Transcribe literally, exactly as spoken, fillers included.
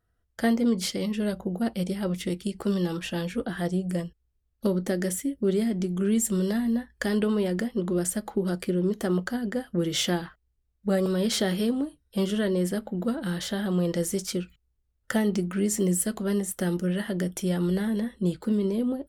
kandi emigisha y'enjura kugwa eri aha bucweka ikumi na mushanju ahari igana. Obutagasi buri aha degrees munaana kandi omuyaga nigubaasa kuhuha kilomita mukaaga buri shaaha. Bwanyuma y'eshaaha emwe enjura neeza kugwa aha shaaha mwenda z'ekiro kandi degrees niziza kuba nizitamburira hagati ya munaana n'ikumi n'emwe